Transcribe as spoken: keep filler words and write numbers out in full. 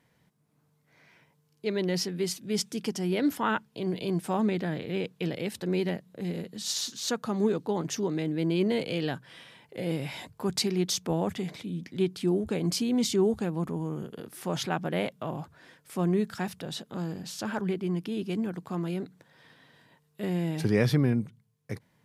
Jamen altså, hvis, hvis de kan tage hjem fra en, en formiddag eller eftermiddag, øh, så komme ud og gå en tur med en veninde, eller øh, gå til lidt sport, lidt yoga, en times yoga, hvor du får slappet af og får nye kræfter, og så har du lidt energi igen, når du kommer hjem. Øh, så det er simpelthen at